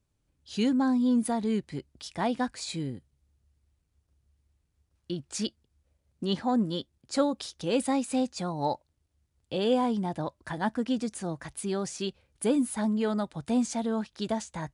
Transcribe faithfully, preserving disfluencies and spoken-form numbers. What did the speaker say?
ヒューマン・イン・ザ・ループ機械学習。いち、日本に長期経済成長を。エーアイ など科学技術を活用し、全産業のポテンシャルを引き出した